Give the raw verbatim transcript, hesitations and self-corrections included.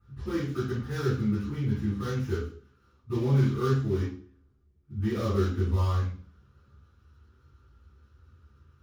place the comparison between the two friendships. The one is earthly, the other divine.